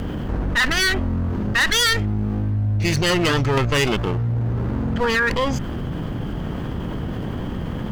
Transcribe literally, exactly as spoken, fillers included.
Batman? Batman? He's no longer available. Where is...